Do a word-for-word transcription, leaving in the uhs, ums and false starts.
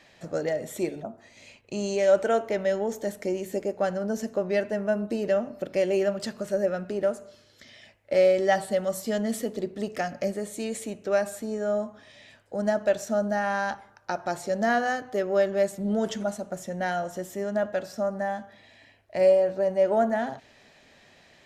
se podría decir, ¿no? Y otro que me gusta es que dice que cuando uno se convierte en vampiro, porque he leído muchas cosas de vampiros, eh, las emociones se triplican. Es decir, si tú has sido una persona apasionada, te vuelves mucho más apasionado. Si has sido una persona eh, renegona,